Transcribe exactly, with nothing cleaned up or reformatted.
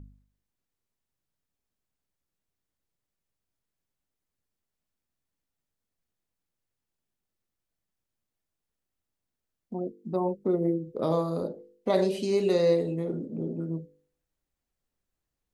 Oui, donc euh, euh, planifier le, le, le, le